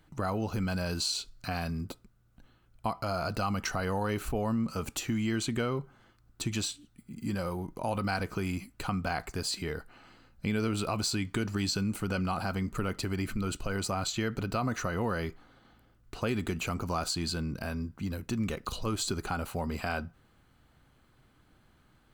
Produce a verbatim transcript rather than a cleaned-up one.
Raul Jimenez and uh, Adama Traore form of two years ago to just, you know, automatically come back this year. And, you know, there was obviously good reason for them not having productivity from those players last year, but Adama Traore played a good chunk of last season and, you know, didn't get close to the kind of form he had.